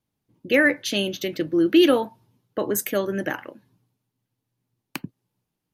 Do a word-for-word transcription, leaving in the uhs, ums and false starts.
Garrett changed into Blue Beetle, but was killed in the battle.